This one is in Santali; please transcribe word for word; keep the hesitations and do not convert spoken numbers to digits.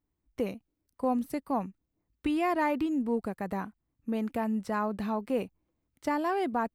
ᱛᱮ ᱠᱚᱢ ᱥᱮ ᱠᱚᱢ ᱯᱮᱭᱟ ᱨᱟᱭᱰᱤᱧ ᱵᱩᱠ ᱟᱠᱟᱫᱟ, ᱢᱮᱱᱠᱷᱟᱱ ᱡᱟᱣ ᱫᱷᱟᱣ ᱜᱮ ᱪᱟᱞᱟᱣᱮ ᱵᱟᱹᱛᱤᱞ